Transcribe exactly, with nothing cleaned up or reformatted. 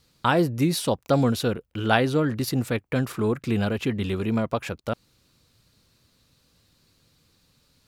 आयज दीस सोंपता म्हणसर लायझॉल डिसइन्फॅक्टण्ट फ्लोर क्लीनराची डिलिव्हरी मेळपाक शकता?